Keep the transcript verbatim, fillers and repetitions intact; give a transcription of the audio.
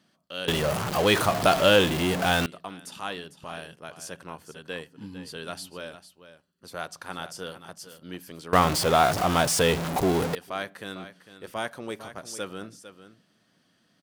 earlier. I wake up that early and I'm tired by like the second half of the day. Mm-hmm. So that's where that's where that's where I had to kind of had to had to move things around. So that I might say, cool, if I can if I can wake up at seven.